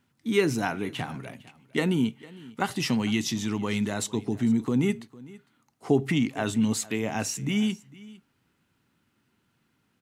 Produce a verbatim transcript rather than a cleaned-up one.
یه ذره کمرنگ. یعنی وقتی شما یه چیزی رو با این دستگاه کپی میکنید، کپی از نسخه اصلی